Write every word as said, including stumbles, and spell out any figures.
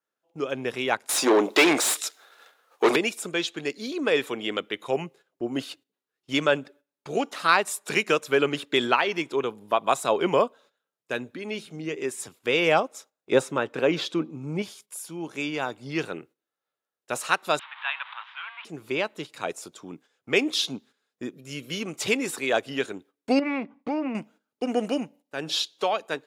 nur an eine Reaktion denkst. Und wenn ich zum Beispiel eine E-Mail von jemandem bekomme, wo mich jemand brutalst triggert, weil er mich beleidigt oder was auch immer, dann bin ich mir es wert, erstmal drei Stunden nicht zu reagieren. Das hat was mit deiner persönlichen Wertigkeit zu tun. Menschen, die wie im Tennis reagieren, bum, bum, bum, bum, bum, dann, dann,